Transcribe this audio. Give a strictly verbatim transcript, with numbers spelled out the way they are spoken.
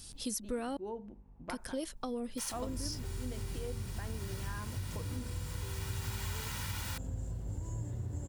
He's brought a cliff over his face.